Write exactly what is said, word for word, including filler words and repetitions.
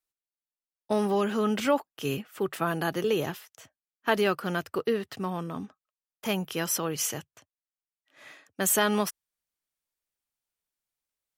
Om vår hund Rocky fortfarande hade levt hade jag kunnat gå ut med honom, tänker jag sorgset. Men sen måste